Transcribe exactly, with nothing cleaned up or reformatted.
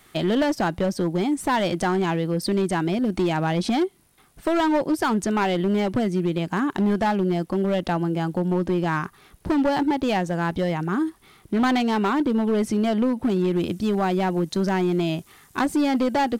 လွတ်လပ်စွာပြောဆိုခွင့်စတဲ့အကြောင်းအရာတွေကိုဆွေးနွေးကြမယ်လို့သိရပါတယ်ရှင်။ဖိုရမ်ကိုဦးဆောင်ကျင်းပတဲ့လူငယ်အဖွဲ့အစည်းတွေကအမျိုးသားလူငယ်ကွန်ဂရက်တာဝန်ခံကိုမိုးသွေးကဖွင့်ပွဲအမှတ်တရစကားပြောရမှာမြန်မာနိုင်ငံမှာဒီမိုကရေစီနဲ့လူ့အခွင့်အရေးတွေအပြည့်အဝရဖို့ကြိုးစားရင်းနဲ့အာဆီယံဒေသတစ်